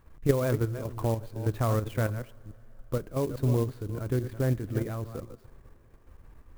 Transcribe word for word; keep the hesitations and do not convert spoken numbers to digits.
P O Evans, of course, is the Tower of Strength, but Oates and Wilson are doing splendidly also.